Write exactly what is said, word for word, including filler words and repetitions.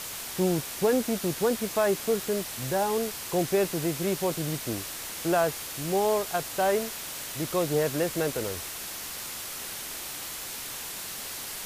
to twenty to twenty-five percent down compared to the three forty D two, plus more uptime because you have less maintenance.